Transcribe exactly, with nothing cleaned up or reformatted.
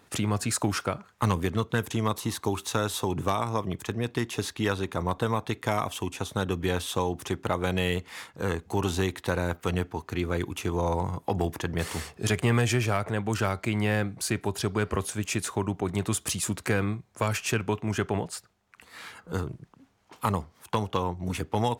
přijímacích zkouškách? Ano, v jednotné přijímací zkoušce jsou dva hlavní předměty, český jazyk a matematika, a v současné době jsou připraveny kurzy, které plně pokrývají učivo obou předmětů. Řekněme, že žák nebo žákyně si potřebuje procvičit schodu podnětu s přísudkem. Váš chatbot může pomoct? Ano, v tomto může pomoct.